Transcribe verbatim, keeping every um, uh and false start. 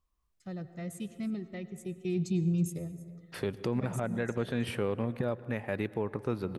अच्छा लगता है, सीखने मिलता है किसी के जीवनी से। फिर तो मैं वैसा हंड्रेड वैसा। परसेंट श्योर हूँ कि आपने हैरी पॉटर तो जरूर